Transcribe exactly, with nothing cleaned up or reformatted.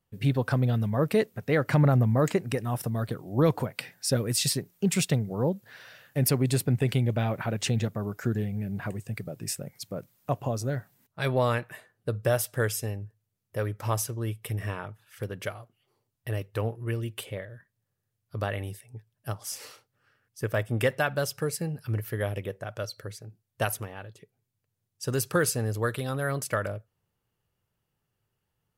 people coming on the market, but they are coming on the market and getting off the market real quick. So it's just an interesting world. And so we've just been thinking about how to change up our recruiting and how we think about these things, but I'll pause there. I want the best person that we possibly can have for the job. And I don't really care about anything else. So if I can get that best person, I'm going to figure out how to get that best person. That's my attitude. So this person is working on their own startup.